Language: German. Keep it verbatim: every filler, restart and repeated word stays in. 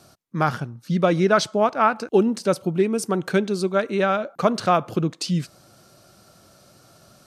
machen, wie bei jeder Sportart. Und das Problem ist, man könnte sogar eher kontraproduktiv